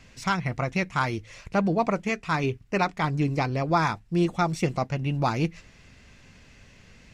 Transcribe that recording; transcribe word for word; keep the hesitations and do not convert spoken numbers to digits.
สร้างแห่งประเทศไทยระบุว่าประเทศไทยได้รับการยืนยันแล้วว่ามีความเสี่ยงต่อแผ่นดินไหว